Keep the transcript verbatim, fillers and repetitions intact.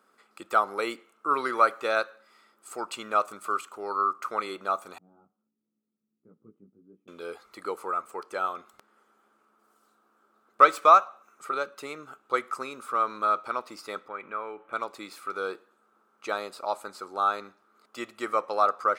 get down late, early like that, fourteen nothing first quarter, twenty-eight nothing. You know, put you in position to, to go for it on fourth down. Bright spot for that team. Played clean from a penalty standpoint. No penalties for the Giants' offensive line. Did give up a lot of pressure